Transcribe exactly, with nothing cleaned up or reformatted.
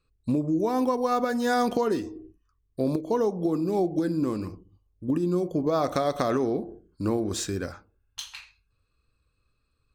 Mu buwangwa bw'Abanyankole, omukolo gwonna ogw'ennono gulina okubaako akalo n'obusera.